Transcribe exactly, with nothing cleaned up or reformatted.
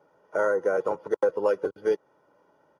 Alright guys, don't forget to like this video.